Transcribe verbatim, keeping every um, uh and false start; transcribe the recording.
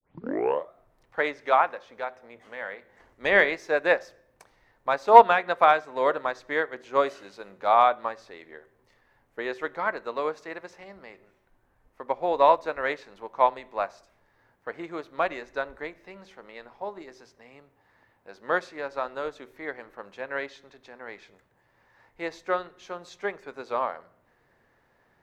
Praise God that she got to meet Mary. Mary said this, "My soul magnifies the Lord, and my spirit rejoices in God my Savior. For he has regarded the low estate of his handmaiden. For behold, all generations will call me blessed. For he who is mighty has done great things for me, and holy is his name. His mercy is on those who fear him from generation to generation. He has shown strength with his arm.